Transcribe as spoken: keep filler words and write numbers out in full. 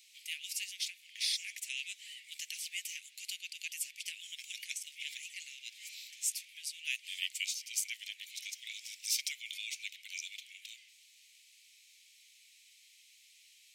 in der Aufzeichnung stand und geschnackt habe. Und dann dachte ich mir hinterher, oh Gott, oh Gott, oh Gott, jetzt habe ich da auch einen Podcast auf mir reingelabert. Das tut mir so leid. Nee, nee, Quatsch, das sind ja mit den Mikros ganz gut. Also das Hintergrundrauschen, da geht man ja selber drüber unter.